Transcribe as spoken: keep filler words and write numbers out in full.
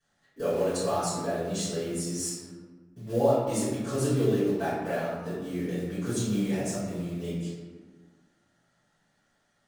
that I wanted to ask you about initially is, is what is it because of your legal background that you, and because you knew you had something unique